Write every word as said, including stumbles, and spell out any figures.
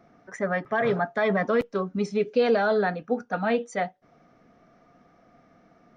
vaid parimat taimetoitu, mis viib keele alla nii puhta maitse